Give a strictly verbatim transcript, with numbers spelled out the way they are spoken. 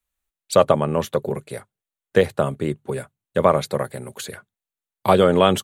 Sataman nostokurkia, tehtaan piippuja ja varastorakennuksia. Ajoin Lands